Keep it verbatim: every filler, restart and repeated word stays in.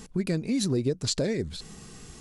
we can easily get the staves.